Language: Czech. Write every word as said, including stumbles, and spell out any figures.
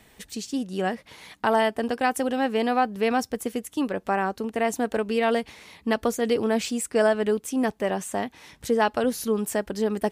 v příštích dílech, ale tentokrát se budeme věnovat dvěma specifickým preparátům, které jsme probírali naposledy u naší skvělé vedoucí na terase při západu slunce, protože my tak